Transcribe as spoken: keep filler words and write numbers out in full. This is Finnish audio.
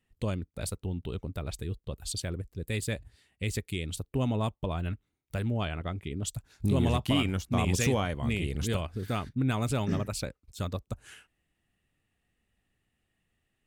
toimittajasta tuntui, kun tällaista juttua tässä selvitteli. Ei se, ei se kiinnosta. Tuomo Lappalainen, tai mua ei ainakaan kiinnosta. Niin, Tuomo se Lappalainen, kiinnostaa, niin, mutta se, sua ei vaan niin, kiinnosta. Joo, minä olen se ongelma tässä, se on totta.